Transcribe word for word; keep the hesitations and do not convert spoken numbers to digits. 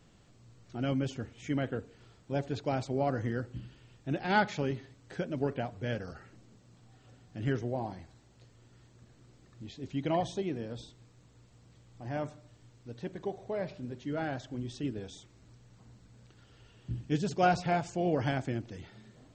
I know Mister Shoemaker left this glass of water here, and it actually couldn't have worked out better. And here's why. If you can all see this, I have the typical question that you ask when you see this. Is this glass half full or half empty?